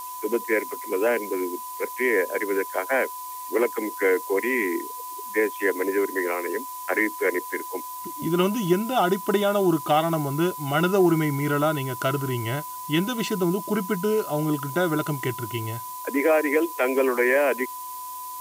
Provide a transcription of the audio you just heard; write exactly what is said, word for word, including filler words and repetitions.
விபத்து ஏற்பட்டுள்ளதா என்பது பற்றி அறிவதற்காக விளக்கம் கோரி தேசிய மனித உரிமைகள் ஆணையம் அறிவிப்பு அனுப்பியிருக்கும். இதுல வந்து எந்த அடிப்படையான ஒரு காரணம் வந்து மனித உரிமை மீறலா நீங்க கருதுறீங்க? எந்த விஷயத்த வந்து குறிப்பிட்டு அவங்ககிட்ட விளக்கம் கேட்டிருக்கீங்க? அதிகாரிகள் தங்களுடைய அதி